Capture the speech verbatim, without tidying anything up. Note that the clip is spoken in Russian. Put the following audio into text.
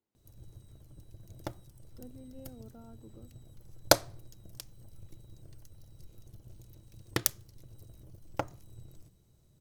Галилео Радуга.